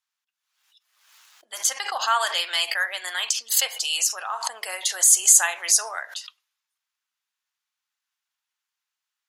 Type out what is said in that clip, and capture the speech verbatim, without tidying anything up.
The typical holidaymaker in the nineteen fifties would often go to a seaside resort.